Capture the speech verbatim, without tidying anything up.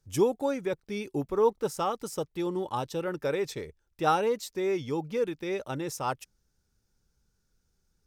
જો કોઈ વ્યક્તિ ઉપરોક્ત સાત સત્યોનું આચરણ કરે છે ત્યારે જ તે યોગ્ય રીતે અને સાચું